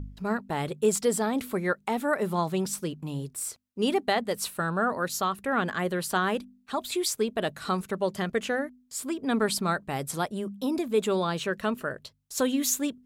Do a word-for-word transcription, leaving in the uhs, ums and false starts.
Smart Bed is designed for your ever-evolving sleep needs. Need a bed that's firmer or softer on either side? Helps you sleep at a comfortable temperature? Sleep Number Smart Beds let you individualize your comfort, so you sleep